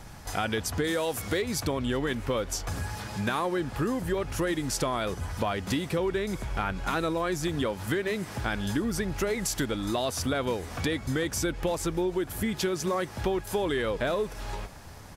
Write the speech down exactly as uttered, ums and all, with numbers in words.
and it's payoff based on your inputs. Now improve your trading style by decoding and analyzing your winning and losing trades to the last level. Tick makes it possible with features like Portfolio Health,